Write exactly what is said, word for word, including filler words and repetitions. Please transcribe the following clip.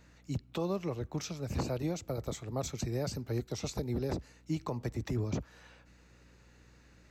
y todos los recursos necesarios para transformar sus ideas en proyectos sostenibles y competitivos.